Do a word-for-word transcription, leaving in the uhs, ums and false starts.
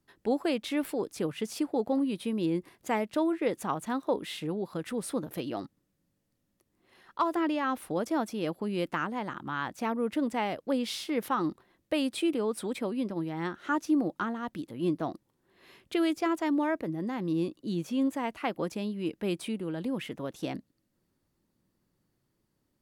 不会支付九十七户公寓居民在周日早餐后食物和住宿的费用。澳大利亚佛教界呼吁达赖喇嘛加入正在为释放被拘留足球运动员哈基姆·阿拉比的运动。这位家在墨尔本的难民已经在泰国监狱被拘留了六十多天。